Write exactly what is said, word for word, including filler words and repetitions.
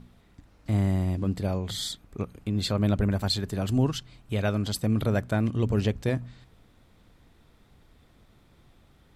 eh, vam tirar els, inicialment la primera fase era tirar els murs i ara doncs estem redactant el projecte